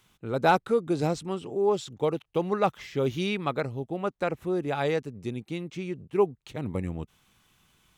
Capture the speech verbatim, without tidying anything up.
لداخ غذاہس منٛز اوس گۄڈٕ توٚمُل اکھ شٲہی، مگر حکوٗمت طرفہٕ رعایت دِنہٕ کِنۍ چھُ یہِ دروٚگ کھٮ۪ن بنٛیوٚومُت۔